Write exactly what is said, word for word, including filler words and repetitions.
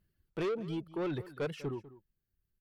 प्रेम गीत को लिखकर शुरू।